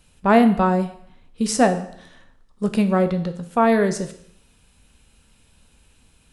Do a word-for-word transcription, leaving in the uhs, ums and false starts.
By and by, he said, looking right into the fire as if